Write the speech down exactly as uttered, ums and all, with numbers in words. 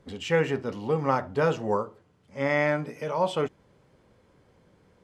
It shows you that Illumilok does work, and it also